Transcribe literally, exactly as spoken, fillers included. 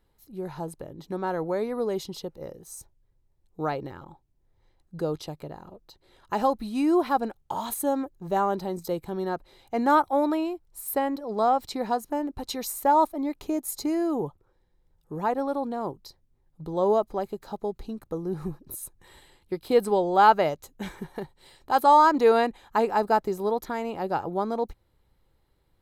your husband, no matter where your relationship is right now. Go check it out. I hope you have an awesome Valentine's Day coming up, and not only send love to your husband, but yourself and your kids too. Write a little note. Blow up like a couple pink balloons. Your kids will love it. That's all I'm doing. I, I've got these little tiny, I got one little